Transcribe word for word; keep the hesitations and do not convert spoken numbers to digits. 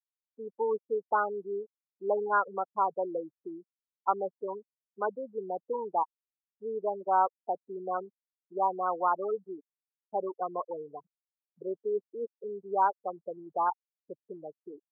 ꯇꯤꯄꯨ ꯁꯨꯜꯇꯥꯟꯒꯤ ꯂꯩꯉꯥꯛ ꯃꯈꯥꯗ ꯂꯩꯈꯤ ꯑꯃꯁꯨꯡ ꯃꯗꯨꯒꯤ ꯃꯇꯨꯡꯗ ꯁ꯭ꯔꯤꯔꯪꯒꯄꯠꯇꯤꯅꯝ ꯌꯥꯅꯋꯥꯔꯣꯜꯒꯤ ꯁꯔꯨꯛ ꯑꯃ ꯑꯣꯏꯅ ꯕ꯭ꯔꯤꯇꯤꯁ ꯏꯁ ꯏꯟꯗꯤꯌꯥ ꯀꯝꯄꯅꯤꯗ ꯈꯨꯠꯁꯤꯟꯅꯈꯤ꯫